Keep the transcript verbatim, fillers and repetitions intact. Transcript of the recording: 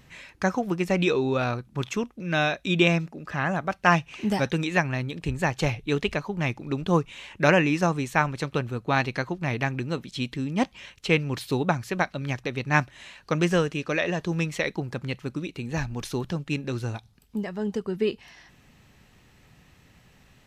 Ca khúc với cái giai điệu uh, một chút uh, e đê em cũng khá là bắt tai. Dạ. Và tôi nghĩ rằng là những thính giả trẻ yêu thích ca khúc này cũng đúng thôi. Đó là lý do vì sao mà trong tuần vừa qua thì ca khúc này đang đứng ở vị trí thứ nhất trên một số bảng xếp hạng âm nhạc tại Việt Nam. Còn bây giờ thì có lẽ là Thu Minh sẽ cùng cập nhật với quý vị thính giả một số thông tin đầu giờ ạ. Dạ vâng, thưa quý vị.